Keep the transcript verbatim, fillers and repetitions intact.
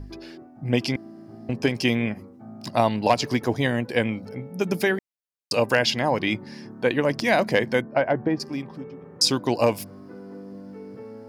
making thinking um, logically coherent, and the, the very of rationality that you're like, yeah, okay, that I, I basically include you in a circle of